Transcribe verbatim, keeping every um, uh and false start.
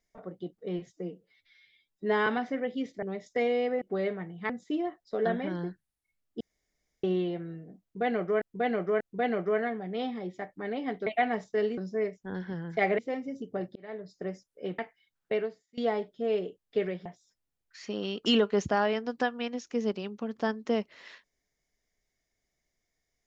porque este, nada más se registra, no esté, puede manejar SIDA solamente. Ajá. Y, eh, bueno, Ron, bueno, Ron, bueno, Ronald maneja, Isaac maneja, entonces, entonces Ajá. se agrega licencias y cualquiera de los tres, eh, pero sí hay que, que registrar. Sí, y lo que estaba viendo también es que sería importante